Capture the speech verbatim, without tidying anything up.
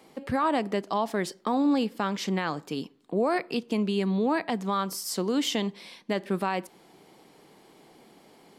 A product that offers only functionality, or it can be a more advanced solution that provides